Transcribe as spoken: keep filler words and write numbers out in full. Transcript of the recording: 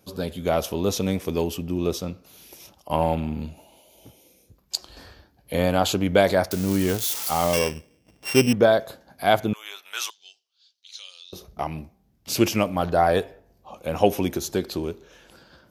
Thank you guys for listening, for those who do listen. Um, and I should be back after New Year's. I should be back after New Year's miserable because I'm switching up my diet and hopefully could stick to it.